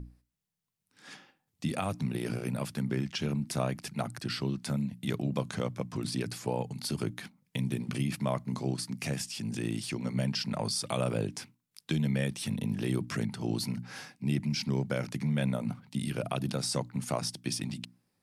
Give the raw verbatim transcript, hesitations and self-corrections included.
Die Atemlehrerin auf dem Bildschirm zeigt nackte Schultern, ihr Oberkörper pulsiert vor und zurück. In den briefmarkengroßen Kästchen sehe ich junge Menschen aus aller Welt. Dünne Mädchen in Leoprint-Hosen, neben schnurrbärtigen Männern, die ihre Adidas-Socken fast bis in die